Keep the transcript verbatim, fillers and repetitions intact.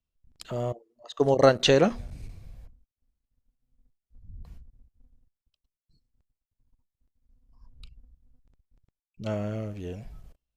Ah, más como ranchera. Ah, bien.